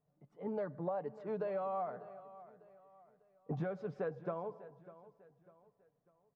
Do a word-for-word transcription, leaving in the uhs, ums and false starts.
It's in their blood. It's who they are. And Joseph says, don't.